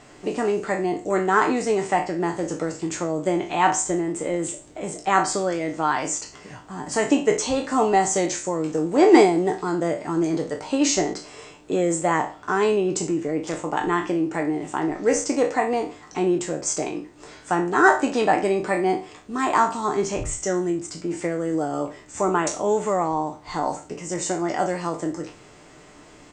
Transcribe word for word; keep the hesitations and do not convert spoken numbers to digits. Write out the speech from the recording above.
becoming pregnant or not using effective methods of birth control, then abstinence is, is absolutely advised. Yeah. Uh, so I think the take-home message for the women on the, on the end of the patient is that I need to be very careful about not getting pregnant. If I'm at risk to get pregnant, I need to abstain. If I'm not thinking about getting pregnant, my alcohol intake still needs to be fairly low for my overall health, because there's certainly other health implications.